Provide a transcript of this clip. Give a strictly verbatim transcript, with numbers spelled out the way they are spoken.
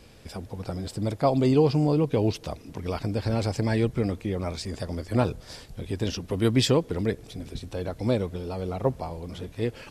Quizá un poco también este mercado. Hombre, y luego es un modelo que gusta, porque la gente en general se hace mayor, pero no quiere una residencia convencional. No quiere tener su propio piso, pero hombre, si necesita ir a comer o que le lave la ropa o no sé qué,